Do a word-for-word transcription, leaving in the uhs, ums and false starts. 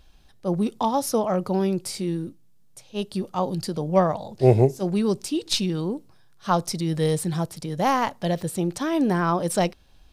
but we also are going to take you out into the world. Mm-hmm. So we will teach you how to do this and how to do that. But at the same time now, it's like,